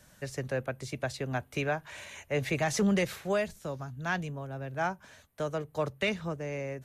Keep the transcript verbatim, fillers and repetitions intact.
El Centro de Participación Activa, en fin, hacen un esfuerzo magnánimo, la verdad, todo el cortejo de